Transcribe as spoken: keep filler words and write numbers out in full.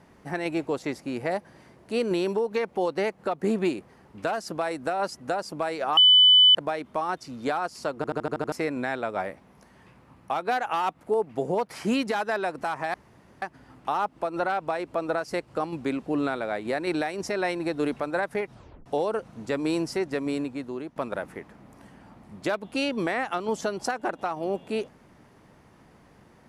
कहने की कोशिश की है कि नींबू के पौधे कभी भी दस बाई दस, दस बाई आठ बाई पाँच या सघन से न लगाएं। अगर आपको बहुत ही ज़्यादा लगता है आप पंद्रह बाई पंद्रह से कम बिल्कुल ना लगाएं, यानी लाइन से लाइन की दूरी पंद्रह फीट और ज़मीन से ज़मीन की दूरी पंद्रह फीट। जबकि मैं अनुशंसा करता हूं कि